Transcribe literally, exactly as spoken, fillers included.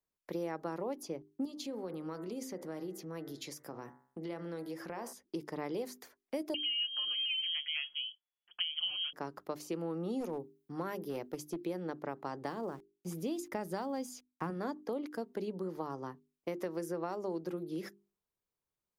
При обороте ничего не могли сотворить магического. Для многих рас и королевств это, как по всему миру магия постепенно пропадала, здесь, казалось, она только пребывала. Это вызывало у других